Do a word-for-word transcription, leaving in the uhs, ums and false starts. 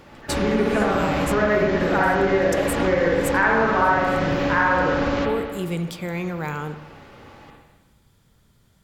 To become afraid of this idea where it's our life and our, or even carrying around